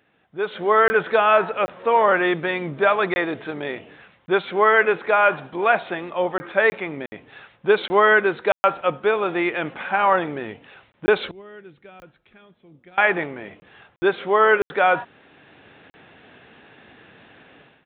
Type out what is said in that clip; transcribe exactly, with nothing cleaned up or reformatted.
This word is God's authority being delegated to me. This word is God's blessing overtaking me. This word is God's ability empowering me. This word is God's counsel guiding me. This word is God's